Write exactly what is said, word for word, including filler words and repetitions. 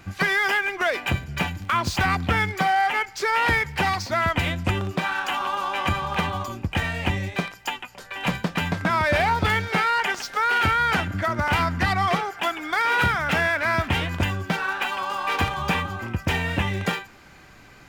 feeling great. I'll stop and meditate, cause I'm into my own thing. Now every night is fun, cause I've got an open mind, and I'm into my own thing.